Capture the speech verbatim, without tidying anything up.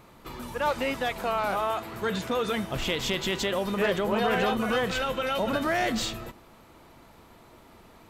We don't need that car. Uh, bridge is closing. Oh shit, shit, shit, shit. Open the bridge, open the bridge, open the bridge. Open the bridge. Open the bridge.